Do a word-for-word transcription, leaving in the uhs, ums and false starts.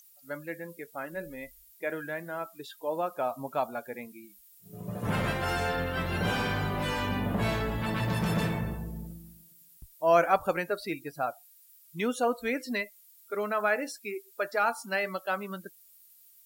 Wimbledon के final में Carolina Pliskova का मुकाबला करेंगी। और अब खबरें तफसील के साथ। न्यू साउथ वेल्स ने कोरोना वायरस के पचास नए मकामी